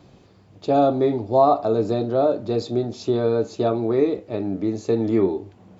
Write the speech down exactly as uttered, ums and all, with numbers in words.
Chan Meng Wah Alexander Jasmine Ser Xiang Wei and Vincent Leow